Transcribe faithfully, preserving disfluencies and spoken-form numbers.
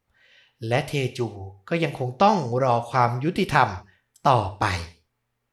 และเทจูก็ยังคงต้องรอความยุติธรรมต่อไป